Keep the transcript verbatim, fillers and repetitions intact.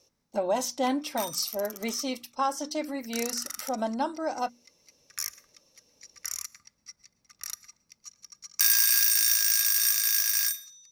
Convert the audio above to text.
The West End transfer received positive reviews from a number of